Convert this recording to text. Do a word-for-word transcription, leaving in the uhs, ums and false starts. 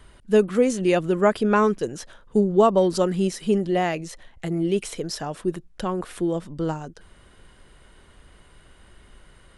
The grizzly of the Rocky Mountains, who wobbles on his hind legs and licks himself with a tongue full of blood.